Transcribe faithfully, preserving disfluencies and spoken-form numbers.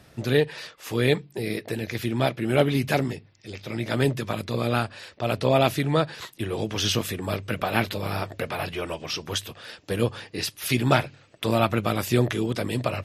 entré fue eh, tener que firmar, primero habilitarme electrónicamente para toda la para toda la firma y luego pues eso, firmar, preparar toda la, preparar yo no, por supuesto, pero es firmar toda la preparación que hubo también para